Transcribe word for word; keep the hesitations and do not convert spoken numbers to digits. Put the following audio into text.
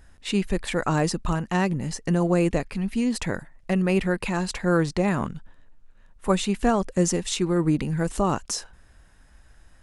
She fixed her eyes upon Agnes in a way that confused her and made her cast hers down, for she felt as if she were reading her thoughts.